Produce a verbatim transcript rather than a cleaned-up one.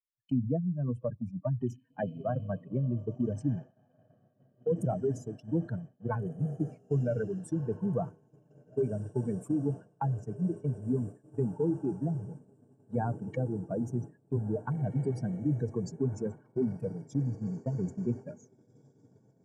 que llamen a los participantes a llevar materiales de curación. Otra vez se equivocan gravemente con la Revolución de Cuba. Juegan con el fuego al seguir el guión del golpe blando, ya aplicado en países donde han habido sangrientas consecuencias o intervenciones militares directas.